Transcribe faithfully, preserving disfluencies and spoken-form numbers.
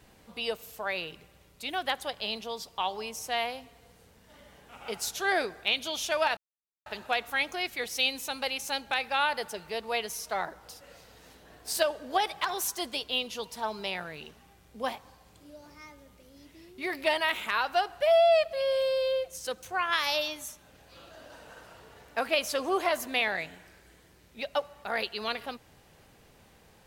Be afraid. Do you know that's what angels always say? It's true. Angels show up. And quite frankly, if you're seeing somebody sent by God, it's a good way to start. So what else did the angel tell Mary? What? You'll have a baby. You're going to have a baby. Surprise. Okay, so who has Mary? You, oh, all right, you want to come?